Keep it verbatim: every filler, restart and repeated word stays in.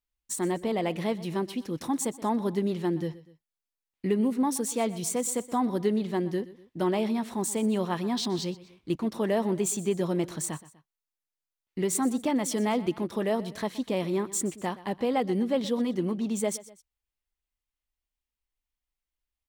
Un appel à la grève du vingt-huit au trente septembre deux mille vingt-deux. Le mouvement social du seize septembre deux mille vingt-deux, dans l'aérien français n'y aura rien changé, les contrôleurs ont décidé de remettre ça. Le syndicat national des contrôleurs du trafic aérien, S N C T A, appelle à de nouvelles journées de mobilisation.